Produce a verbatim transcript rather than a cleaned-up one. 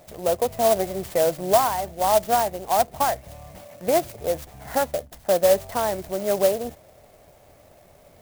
local television shows live while driving are parked. This is perfect for those times when you're waiting